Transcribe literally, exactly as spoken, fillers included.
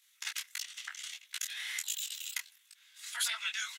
First thing I'm gonna do